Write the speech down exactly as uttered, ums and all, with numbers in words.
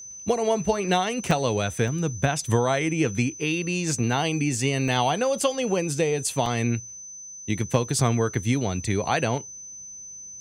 one oh one point nine K E L O F M, the best variety of the eighties, nineties, and now. I know it's only Wednesday. It's fine. You can focus on work if you want to. I don't.